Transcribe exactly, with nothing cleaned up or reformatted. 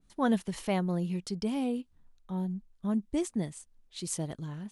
"One of the family here today, on, on business," she said at last.